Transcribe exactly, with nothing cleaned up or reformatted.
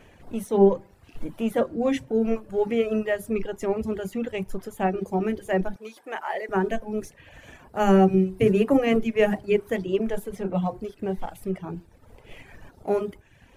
ist so dieser Ursprung, wo wir in das Migrations- und Asylrecht sozusagen kommen, dass einfach nicht mehr alle Wanderungsbewegungen, ähm, die wir jetzt erleben, dass das überhaupt nicht mehr fassen kann. Und